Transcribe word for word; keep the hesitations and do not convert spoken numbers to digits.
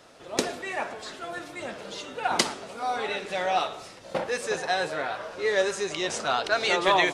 אתה לא מבין, אתה פשוט לא מבין, אתה משוגע. Sorry to interrupt. This is Ezra. Here, this is Yitzchak. Let me introduce